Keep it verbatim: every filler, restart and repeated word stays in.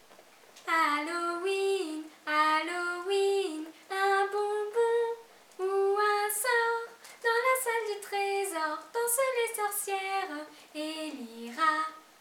Halloween, Halloween, un bonbon ou un sort. Dans la salle du trésor, dansent les sorcières et l'ira.